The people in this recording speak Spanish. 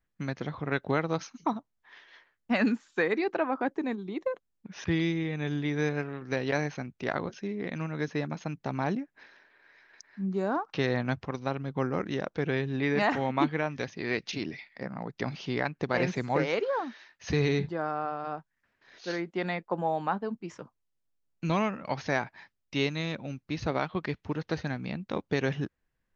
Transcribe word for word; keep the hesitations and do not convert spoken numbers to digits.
Me trajo recuerdos. ¿En serio trabajaste en el líder? Sí, en el líder de allá de Santiago, sí, en uno que se llama Santa Malia, ¿Ya? que no es por darme color ya, pero es el líder como más grande así de Chile. Es una cuestión gigante, ¿En parece mall. serio? Sí, Ya. Pero y tiene como más de un piso. no, no, no, o sea, tiene un piso abajo que es puro estacionamiento, pero es